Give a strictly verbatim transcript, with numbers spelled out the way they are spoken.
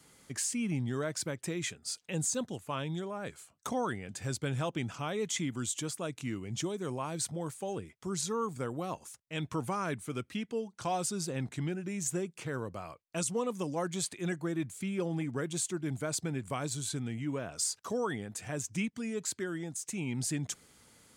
exceeding your expectations, and simplifying your life. Corient has been helping high achievers just like you enjoy their lives more fully, preserve their wealth, and provide for the people, causes, and communities they care about. As one of the largest integrated fee-only registered investment advisors in the U S, Corient has deeply experienced teams in